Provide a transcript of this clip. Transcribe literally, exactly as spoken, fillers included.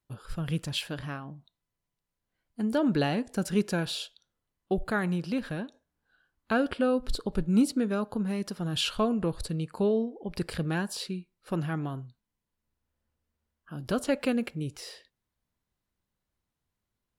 van Rita's verhaal. En dan blijkt dat Rita's elkaar niet liggen uitloopt op het niet meer welkom heten van haar schoondochter Nicole op de crematie van haar man. Nou, dat herken ik niet.